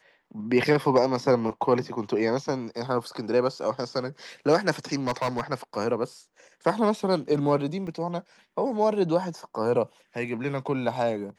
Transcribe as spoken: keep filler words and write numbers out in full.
بيخافوا بقى مثلًا من الquality control، يعني مثلًا إحنا في إسكندرية بس، أو إحنا مثلًا لو إحنا فاتحين مطعم وإحنا في القاهرة بس، فإحنا مثلًا الموردين بتوعنا هو مورد واحد في القاهرة هيجيب لنا كل حاجة،